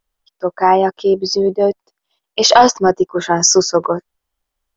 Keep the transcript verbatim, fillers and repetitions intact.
tokája képződött, és asztmatikusan szuszogott.